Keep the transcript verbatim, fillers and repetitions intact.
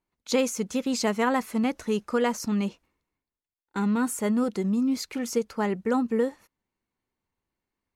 Jay se dirigea vers la fenêtre et y colla son nez. Un mince anneau de minuscules étoiles blanc-bleu